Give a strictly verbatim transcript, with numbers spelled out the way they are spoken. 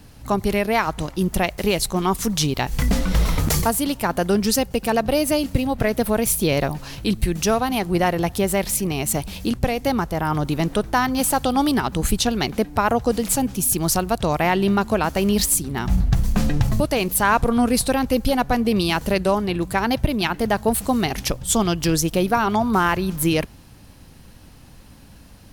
compiere il reato, in tre riescono a fuggire. Basilicata, Don Giuseppe Calabrese è il primo prete forestiero, il più giovane a guidare la chiesa ersinese. Il prete, materano di ventotto anni, è stato nominato ufficialmente parroco del Santissimo Salvatore all'Immacolata in Irsina. Potenza, aprono un ristorante in piena pandemia, tre donne lucane premiate da Confcommercio. Sono Giusica Ivano, Mari Zir.